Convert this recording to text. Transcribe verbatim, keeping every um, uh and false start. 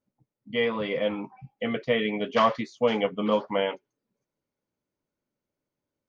gaily and imitating the jaunty swing of the milkman.